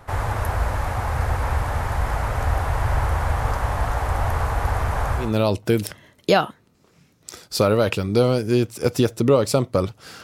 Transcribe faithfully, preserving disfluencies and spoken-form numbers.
Vinner alltid. Ja. Så är det verkligen. Det är ett, ett jättebra exempel.